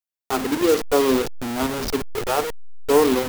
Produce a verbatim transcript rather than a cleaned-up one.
habría estado destinado a ser llevado solo